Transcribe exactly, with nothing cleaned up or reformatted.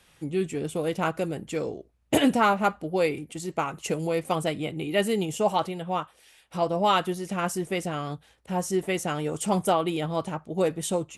你就觉得说，哎，他根本就他他不会就是把权威放在眼里，但是你说好听的话，好的话就是他是非常他是非常有创造力，然后他不会被受